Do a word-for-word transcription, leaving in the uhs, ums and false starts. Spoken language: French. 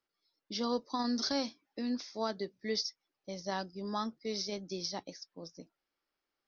Je reprendrai une fois de plus les arguments que j'ai déjà exposés.